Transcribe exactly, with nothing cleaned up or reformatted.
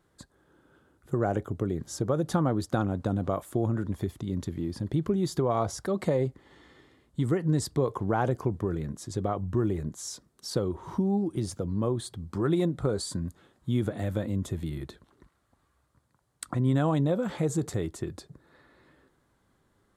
for Radical Brilliance. So by the time I was done, I'd done about four hundred fifty interviews. And people used to ask, okay, you've written this book, Radical Brilliance. It's about brilliance. So who is the most brilliant person you've ever interviewed? And you know, I never hesitated